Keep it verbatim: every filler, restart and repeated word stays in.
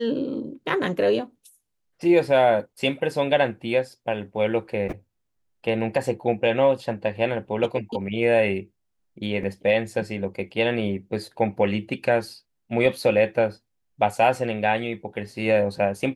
ganan, creo yo. Sí, o sea, siempre son garantías para el pueblo que, que nunca se cumple, ¿no? Chantajean al pueblo con comida y, y despensas y lo que quieran y pues con políticas muy obsoletas, basadas en engaño y hipocresía. O sea, siempre